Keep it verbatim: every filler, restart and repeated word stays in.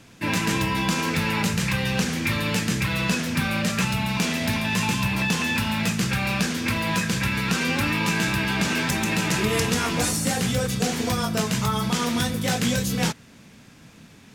Меня батя б'ють ухватом, а маманька б'ють м'я.